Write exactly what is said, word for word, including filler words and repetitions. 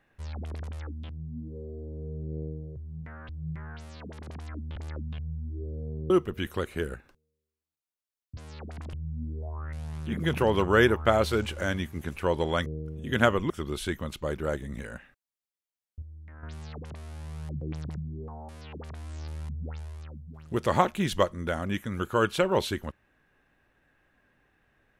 Loop if you click here. You can control the rate of passage and you can control the length. You can have a loop of the sequence by dragging here. With the hotkeys button down, you can record several sequences.